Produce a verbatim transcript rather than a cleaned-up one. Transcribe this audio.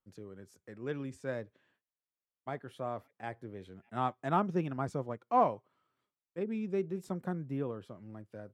into it. It's it literally said Microsoft Activision, and, I, and I'm thinking to myself like, oh, maybe they did some kind of deal or something like that.